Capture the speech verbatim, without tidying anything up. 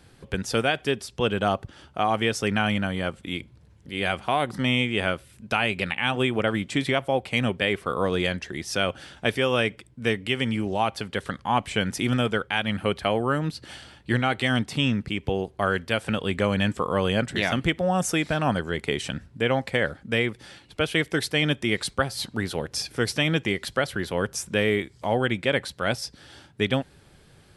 And so that did split it up. Uh, obviously, now, you know, you have you, you have Hogsmeade, you have Diagon Alley, whatever you choose. You have Volcano Bay for early entry. So I feel like they're giving you lots of different options. Even though they're adding hotel rooms, you're not guaranteeing people are definitely going in for early entry. Yeah. Some people want to sleep in on their vacation. They don't care. They've, especially if they're staying at the Express resorts. If they're staying at the Express resorts, they already get Express. They don't